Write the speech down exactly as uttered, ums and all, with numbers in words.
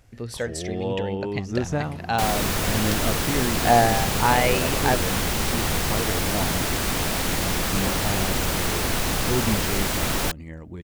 People who started streaming during the pandemic. This out. Um, and then up here, uh, I, I, O B J one here, which